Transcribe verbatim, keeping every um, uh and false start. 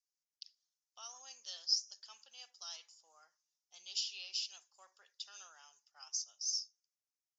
Following this, the company applied for initiation of corporate turnaround process.